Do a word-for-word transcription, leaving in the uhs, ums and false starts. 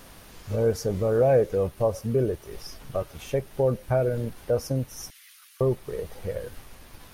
There is a variety of possibilities, but the checkerboard pattern doesn't seem appropriate here.